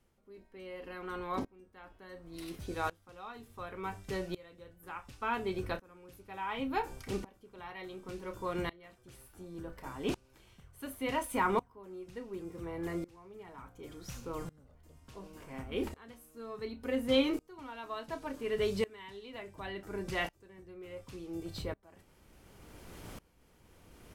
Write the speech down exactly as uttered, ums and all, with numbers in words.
Qui per una nuova puntata di Filo al Falò, il format di Radio Zappa dedicato alla musica live, in particolare all'incontro con gli artisti locali. Stasera siamo con i The Wingmen, gli uomini alati, è giusto? Ok, adesso ve li presento uno alla volta a partire dai Gemelli, dal quale il progetto nel duemilaquindici è partito.